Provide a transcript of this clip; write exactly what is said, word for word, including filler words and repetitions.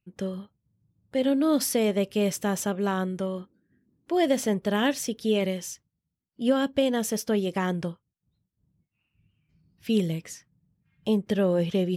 pero no sé de qué estás hablando. Puedes entrar si quieres. Yo apenas estoy llegando. Felix entró y revisó